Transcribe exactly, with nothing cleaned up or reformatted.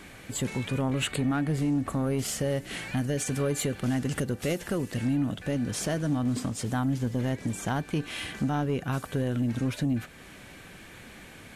Kulturološki magazin koji se na dvesta dvojici od ponedeljka do petka u terminu od pet do sedam, odnosno od sedamnaest do devetnaest sati bavi aktuelnim društvenim